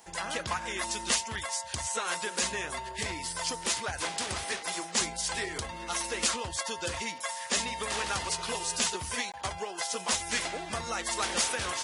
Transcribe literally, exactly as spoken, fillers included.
Kept my ear to the streets, signed Eminem, he's triple platinum, doing fifty a week. Still, I stay close to the heat, and even when I was close to defeat, I rose to my feet. My life's like a sound.